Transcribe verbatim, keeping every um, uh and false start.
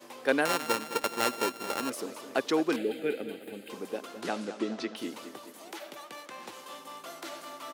ꯀꯅꯥꯔꯥ ꯕꯦꯡꯛꯇ ꯑꯦꯄ꯭ꯂꯥꯏ ꯇꯧꯈꯤꯕ ꯑꯃꯁꯨꯡ ꯑꯆꯧꯕ ꯂꯣꯀꯔ ꯑꯃ ꯐꯪꯈꯤꯕꯗ ꯌꯥꯝꯅ ꯄꯦꯟꯖꯈꯤ꯫